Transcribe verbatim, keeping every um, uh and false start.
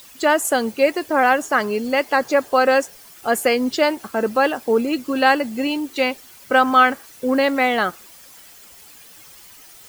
च्या संकेतथळार सांगिल्लें ताचे परस ॲसेन्शन हर्बल होली गुलाल ग्रीन चें प्रमाण उणें मेळ्ळां.